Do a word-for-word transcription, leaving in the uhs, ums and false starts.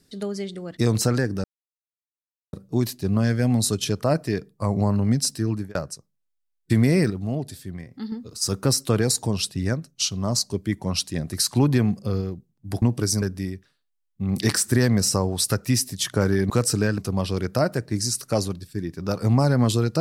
douăzeci de ori. Eu înțeleg, dar uite-te, noi avem în societate un anumit stil de viață. Femeile, multe femei, uh-huh. să căsătoresc conștient și nasc copii conștient. Excludem, uh, nu prezintă de um, extreme sau statistici care în cățele ele majoritatea, că există cazuri diferite, dar în marea majoritate